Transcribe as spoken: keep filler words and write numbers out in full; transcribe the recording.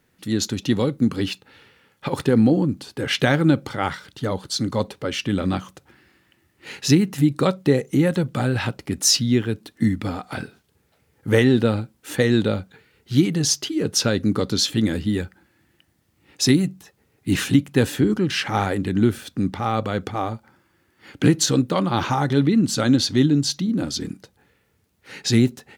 wie es durch die Wolken bricht. Auch der Mond, der Sterne Pracht, jauchzen Gott bei stiller Nacht. Seht, wie Gott der Erde Ball hat gezieret überall. Wälder, Felder, jedes Tier zeigen Gottes Finger hier. Seht, wie fliegt der Vögel Schar in den Lüften Paar bei Paar. Blitz und Donner, Hagel, Wind seines Willens Diener sind. Seht,